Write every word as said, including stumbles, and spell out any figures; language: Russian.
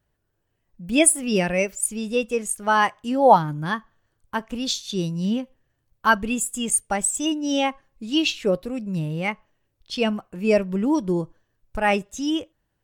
Без веры в свидетельство Иоанна о крещении обрести спасение еще труднее, чем верблюду пройти